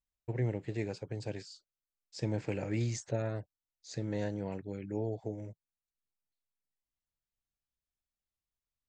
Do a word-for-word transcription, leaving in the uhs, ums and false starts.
lo primero que llegas a pensar es, se me fue la vista, se me dañó algo del ojo.